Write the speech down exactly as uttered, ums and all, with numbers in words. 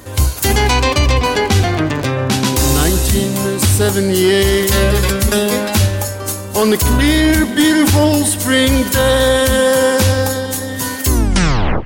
nineteen seventy-eight, on a clear, beautiful spring day,